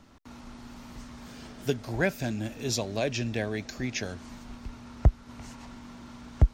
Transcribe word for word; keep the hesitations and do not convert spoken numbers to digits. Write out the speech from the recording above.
The griffin is a legendary creature.